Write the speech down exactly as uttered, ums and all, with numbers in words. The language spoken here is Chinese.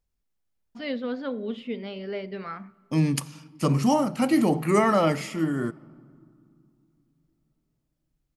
所以说是舞曲那一类，对吗？嗯，怎么说呢？他这首歌呢是